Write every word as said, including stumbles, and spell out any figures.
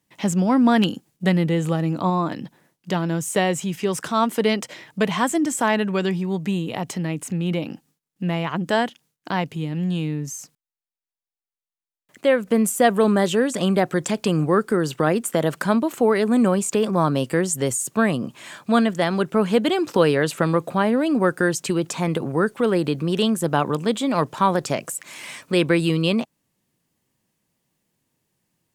has more money than it is letting on. Danos says he feels confident, but hasn't decided whether he will be at tonight's meeting. May Antar, I P M News. There have been several measures aimed at protecting workers' rights that have come before Illinois state lawmakers this spring. One of them would prohibit employers from requiring workers to attend work-related meetings about religion or politics. Labor union